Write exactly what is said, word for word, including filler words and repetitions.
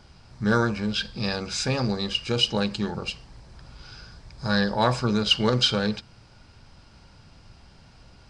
marriages and families just like yours. I offer this website